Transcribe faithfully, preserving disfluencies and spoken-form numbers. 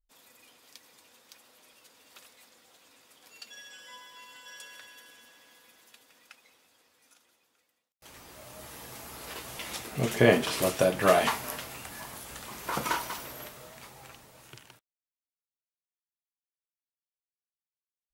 Okay, just let that dry.